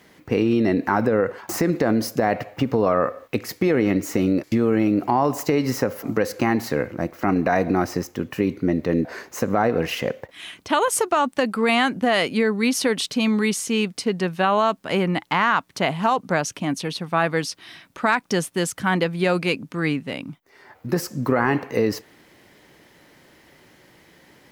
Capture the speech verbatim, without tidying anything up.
pain and other symptoms that people are experiencing during all stages of breast cancer, like from diagnosis to treatment and survivorship. Tell us about the grant that your research team received to develop an app to help breast cancer survivors practice this kind of yogic breathing. This grant is